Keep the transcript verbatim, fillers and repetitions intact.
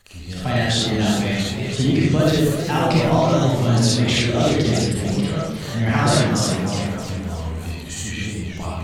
financially that way. So you can budget, allocate all the level funds to make sure other kids are taken care of, and your house is taken care of.